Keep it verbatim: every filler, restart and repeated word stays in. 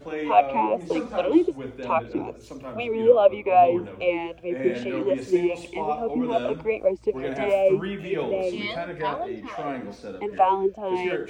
podcast, like literally just talk to us. We really love you guys, and we appreciate you listening, and we hope you have a great rest of your day, three V Os. We kind of got a triangle set up and Valentine's,